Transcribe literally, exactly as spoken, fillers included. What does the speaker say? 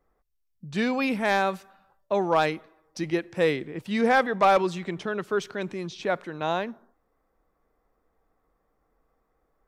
Do we have a right to get paid? If you have your Bibles, you can turn to First Corinthians chapter nine.